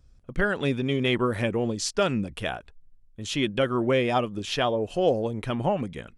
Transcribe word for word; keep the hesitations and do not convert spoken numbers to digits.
Apparently the new neighbor had only stunned the cat, and she had dug her way out of the shallow hole and come home again.